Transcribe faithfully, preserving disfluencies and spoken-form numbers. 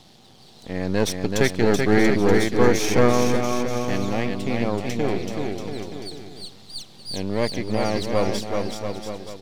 And this and particular this breed was first shown in nineteen oh two and recognized by the